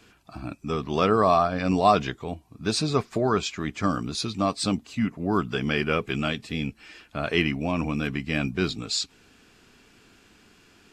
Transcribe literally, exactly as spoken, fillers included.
Uh, the letter I and logical. This is a forestry term. This is not some cute word they made up in nineteen eighty-one when they began business.